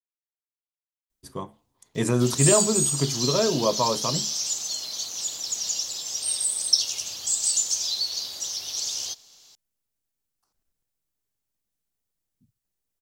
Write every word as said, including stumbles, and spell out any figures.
C'est quoi? Et t'as d'autres idées un peu de trucs que tu voudrais ou à part euh, Starly?